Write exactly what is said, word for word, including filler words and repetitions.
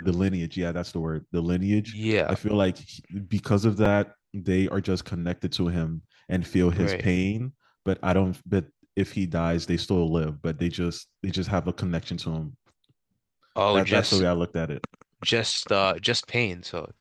The lineage, yeah, that's the word. The lineage. Yeah. I feel like because of that, they are just connected to him and feel his right. pain. But I don't. But if he dies, they still live. But they just they just have a connection to him. Oh, that, just, that's the way I looked at it. Just uh, just pain. So